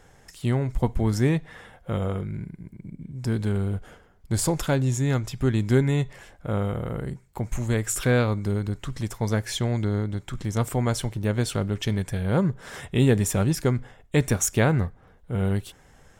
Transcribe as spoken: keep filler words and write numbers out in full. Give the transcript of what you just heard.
qui ont proposé euh, de, de, de centraliser un petit peu les données euh, qu'on pouvait extraire de, de toutes les transactions, de, de toutes les informations qu'il y avait sur la blockchain Ethereum. Et il y a des services comme Etherscan euh, qui